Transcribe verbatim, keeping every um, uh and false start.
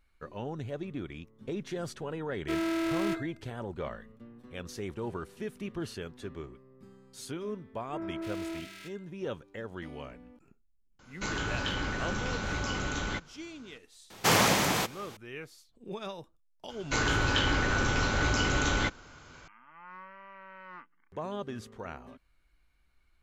Their own heavy-duty, H S twenty rated concrete cattle guard, and saved over fifty percent to boot. Soon, Bob becomes the envy of everyone. You did that. Genius. I love this. Well, almost. Bob is proud.